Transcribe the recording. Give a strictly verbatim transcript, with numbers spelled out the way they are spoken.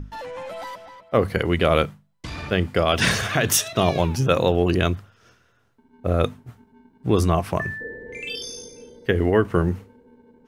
Okay, we got it. Thank God. I did not want to do that level again. That was not fun. Okay, warp room.